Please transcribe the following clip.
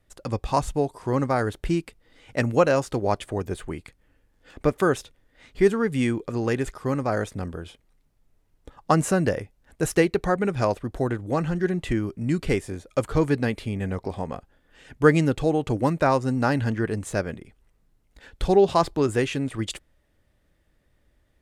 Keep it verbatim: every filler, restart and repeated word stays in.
of a possible coronavirus peak and what else to watch for this week. But first, here's a review of the latest coronavirus numbers. On Sunday, the State Department of Health reported one hundred two new cases of COVID nineteen in Oklahoma, bringing the total to one thousand nine hundred seventy. Total hospitalizations reached